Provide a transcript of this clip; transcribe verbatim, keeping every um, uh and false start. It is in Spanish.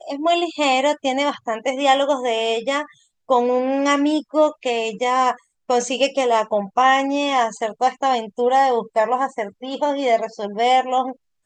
es muy ligero, tiene bastantes diálogos de ella con un amigo que ella consigue que la acompañe a hacer toda esta aventura de buscar los acertijos y de resolverlos.